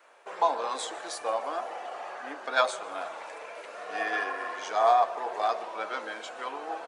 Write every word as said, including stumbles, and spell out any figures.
Balanço que estava impresso, né? E já aprovado previamente pelo